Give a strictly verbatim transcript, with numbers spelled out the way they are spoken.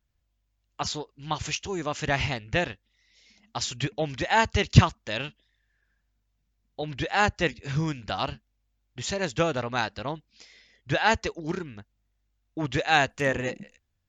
Alltså man förstår ju varför det händer. Alltså du, om du äter katter, om du äter hundar, du seriöst dödar dem och äter dem. Du äter orm och du äter